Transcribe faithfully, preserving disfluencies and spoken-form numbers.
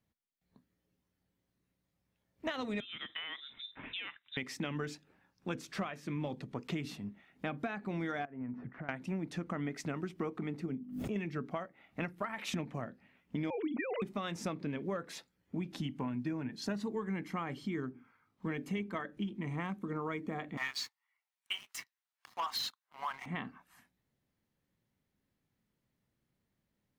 Now that we know fixed numbers, let's try some multiplication. Now back when we were adding and subtracting, we took our mixed numbers, broke them into an integer part and a fractional part. You know, when we find something that works, we keep on doing it. So that's what we're going to try here. We're going to take our eight and a half, we're going to write that as eight plus one half.